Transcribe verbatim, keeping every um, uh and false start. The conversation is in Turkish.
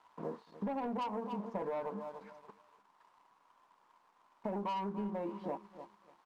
Bir de Hangover çok seviyorum. Hangover bir ve iki.